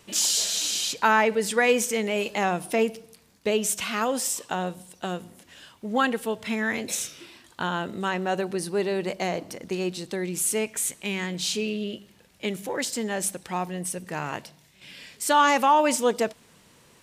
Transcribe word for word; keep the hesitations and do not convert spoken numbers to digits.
I was raised in a uh, faith-based house of, of wonderful parents. Uh, my mother was widowed at the age of thirty-six, and she enforced in us the providence of God. So I have always looked up